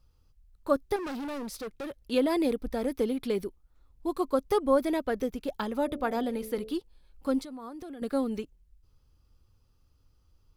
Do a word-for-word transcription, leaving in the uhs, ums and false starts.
కొత్త మహిళా ఇన్స్ట్రక్టర్ ఎలా నేర్పుతారో తెలీట్లేదు. ఒక కొత్త బోధనా పద్ధతికి అలవాటు పడాలనేసరికి కొంచెం ఆందోళనగా ఉంది.